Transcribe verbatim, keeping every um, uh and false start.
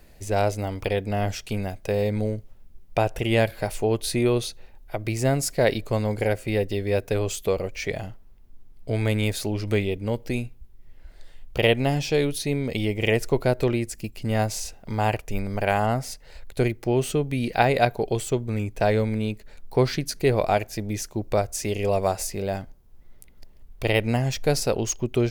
záznam prednášky na tému Patriarcha Fócios a byzantská ikonografia deviateho storočia. Umenie v službe jednoty? Prednášajúcim je gréckokatolícky kňaz Martin Mráz, ktorý pôsobí aj ako osobný tajomník košického arcibiskupa Cyrila Vasila. Prednáška sa uskutoční